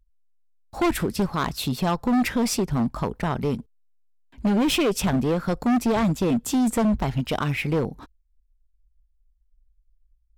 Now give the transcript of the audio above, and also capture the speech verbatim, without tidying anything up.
霍楚计划取消公车系统口罩令。纽约市抢劫和攻击案件激增 百分之二十六。